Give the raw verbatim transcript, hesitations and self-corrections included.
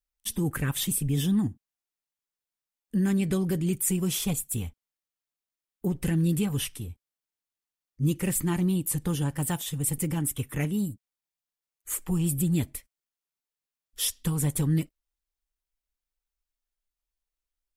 что укравший себе жену. Но недолго длится его счастье. Утром ни девушки, ни красноармейца, тоже оказавшегося цыганских кровей, в поезде нет. Что за темный